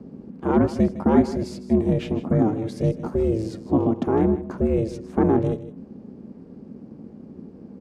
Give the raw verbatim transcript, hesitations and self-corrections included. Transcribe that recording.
How to say crisis in Haitian Creole? You say crise. One more time, crise. Finally.